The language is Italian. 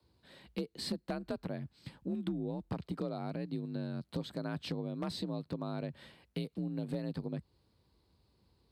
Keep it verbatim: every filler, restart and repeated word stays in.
e settantatré, un duo particolare di un toscanaccio come Massimo Altomare e un veneto come